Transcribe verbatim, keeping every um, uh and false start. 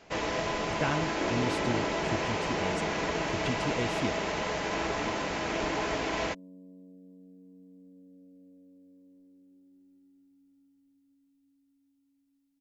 dann musst du für G T A sein, für G T A vier.